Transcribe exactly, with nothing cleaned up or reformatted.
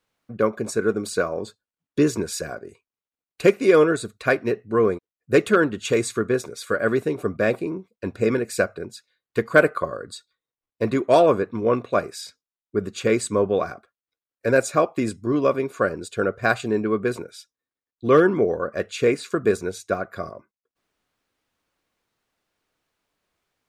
don't consider themselves business savvy. Take the owners of Tight Knit Brewing. They turn to Chase for business for everything from banking and payment acceptance to credit cards, and do all of it in one place with the Chase mobile app. And that's helped these brew-loving friends turn a passion into a business. Learn more at chase for business dot com.